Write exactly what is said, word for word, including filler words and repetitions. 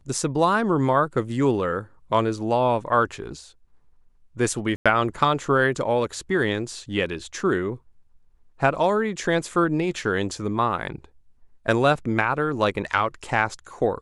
The sublime remark of Euler on his law of arches. This will be found contrary to all experience, yet is true, had already transferred nature into the mind, and left matter like an outcast corpse.